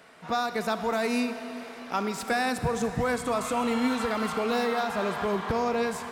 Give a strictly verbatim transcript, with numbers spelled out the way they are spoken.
Que están por ahí, a mis fans, por supuesto, a Sony Music, a mis colegas, a los productores.